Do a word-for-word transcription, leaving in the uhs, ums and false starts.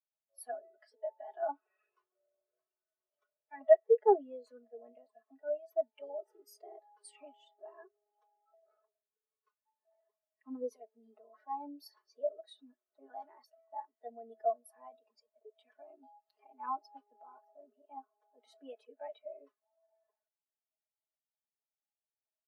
so it looks a bit better. I don't think I'll use one of the windows, I think I'll use the doors instead. Let's change to that. One of these open door frames. See, it looks really nice like that. Then when you go inside, you can see the picture frame. Okay, now let's make the bathroom here. It'll just be a two by two.